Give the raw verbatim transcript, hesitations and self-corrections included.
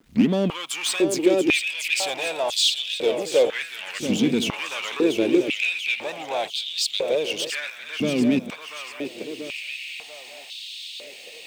Les membres du syndicat des professionnels en de l'Outaouais, accusés d'assurer la relève à l'hôpital de Maniwaki, jusqu'à vingt-huit.